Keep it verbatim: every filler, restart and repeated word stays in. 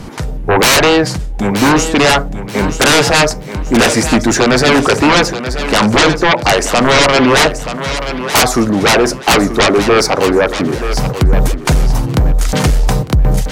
hogares, industria, empresas y las instituciones educativas que han vuelto a esta nueva realidad a sus lugares habituales de desarrollo de actividades.